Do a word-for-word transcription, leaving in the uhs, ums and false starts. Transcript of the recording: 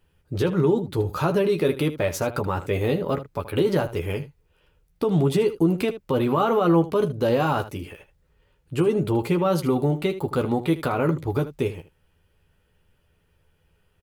जब लोग धोखाधड़ी करके पैसा कमाते हैं और पकड़े जाते हैं, तो मुझे उनके परिवार वालों पर दया आती है, जो इन धोखेबाज लोगों के कुकर्मों के कारण भुगतते हैं।